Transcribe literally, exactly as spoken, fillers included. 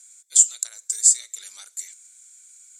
es una característica que le marque.